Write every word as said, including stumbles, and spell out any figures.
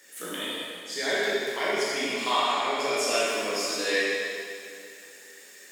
for me. See, I did. I was being hot. I was outside for most of the day.